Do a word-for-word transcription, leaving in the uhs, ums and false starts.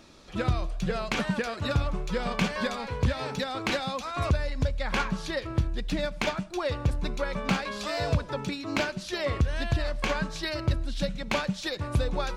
Yo, yo, yo, yo, yo, yo, yo, yo, yo. Stay making hot shit you can't fuck with. It's the Greg Night shit with the beat nut shit. You can't front shit, it's the shake your butt shit. Say what?